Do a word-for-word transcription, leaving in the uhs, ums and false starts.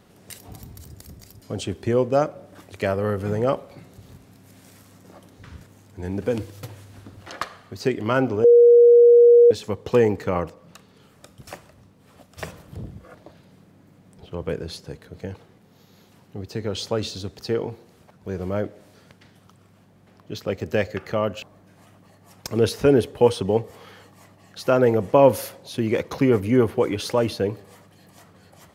Once you've peeled that, you gather everything up and in the bin. We take your mandolin, this is a playing card. So about this thick, okay? And we take our slices of potato, lay them out, just like a deck of cards, and as thin as possible, standing above so you get a clear view of what you're slicing.